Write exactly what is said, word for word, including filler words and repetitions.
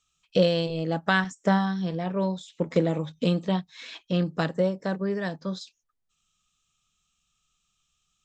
eh, la pasta, el arroz, porque el arroz entra en parte de carbohidratos.